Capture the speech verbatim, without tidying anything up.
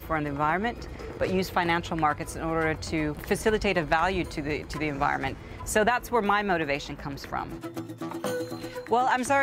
for the environment, but use financial markets in order to facilitate a value to the, to the environment. So that's where my motivation comes from. Well, I'm sorry.